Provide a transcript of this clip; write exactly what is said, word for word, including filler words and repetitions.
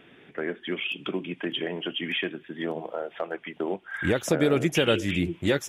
To jest już drugi tydzień rzeczywiście decyzją sanepidu. Jak sobie rodzice radzili? Jak,